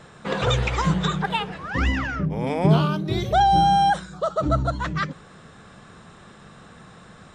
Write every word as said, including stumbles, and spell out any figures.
Okay. Oh. Nani?